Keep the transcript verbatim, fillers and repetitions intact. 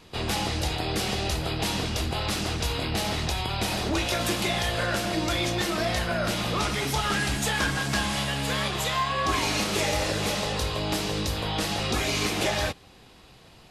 We come together, erase the letter, looking for a time and not an adventure. We can, we can.